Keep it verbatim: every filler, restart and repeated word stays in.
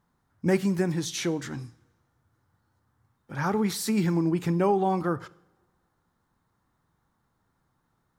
making them his children. But how do we see him when we can no longer